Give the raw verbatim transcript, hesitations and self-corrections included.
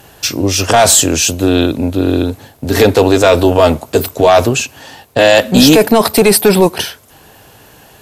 os rácios de, de, de rentabilidade do banco adequados. Uh, Mas e... que é que não retira isso dos lucros?